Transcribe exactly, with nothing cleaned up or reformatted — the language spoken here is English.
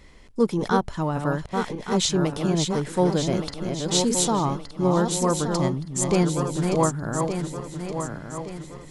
Looking up, however, as she mechanically folded it, she saw Lord Warburton standing before her.